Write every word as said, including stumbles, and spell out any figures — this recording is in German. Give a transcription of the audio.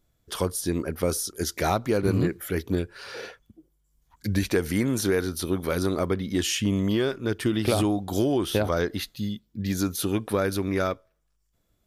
trotzdem etwas, es gab ja dann mhm. vielleicht eine nicht erwähnenswerte Zurückweisung, aber die erschien mir natürlich Klar. so groß, ja. weil ich die diese Zurückweisung ja